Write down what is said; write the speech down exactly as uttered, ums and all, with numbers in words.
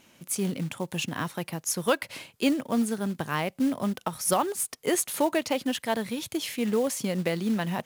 ziehen im tropischen Afrika zurück in unseren Breiten und auch sonst ist vogeltechnisch gerade richtig viel los hier in Berlin. Man hört